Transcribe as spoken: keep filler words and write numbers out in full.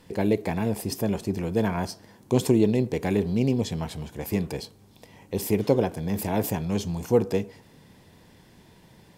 impecable canal alcista en los títulos de Nagas, construyendo impecables mínimos y máximos crecientes. Es cierto que la tendencia al alza no es muy fuerte,